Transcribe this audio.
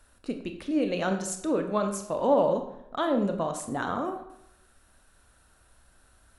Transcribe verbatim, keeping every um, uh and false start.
'Twould be clearly understood once for all, I'm the boss now."